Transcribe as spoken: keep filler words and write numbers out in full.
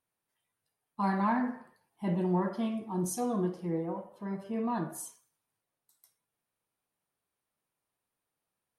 Arnard had been working on solo material for a few months.